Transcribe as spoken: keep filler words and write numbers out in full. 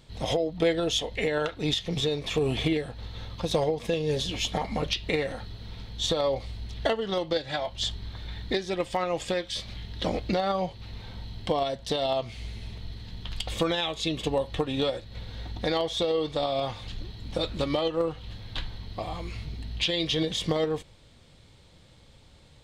the hole bigger so air at least comes in through here, because the whole thing is there's not much air. So every little bit helps. Is it a final fix? Don't know, but uh, for now it seems to work pretty good. And also the the, the motor, um, changing this motor